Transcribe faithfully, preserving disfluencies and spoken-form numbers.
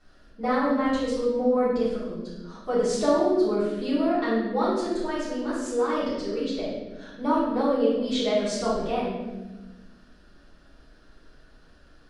Now matters were more difficult, for the stones were fewer, and once or twice we must slide to reach them, not knowing if we should ever stop again.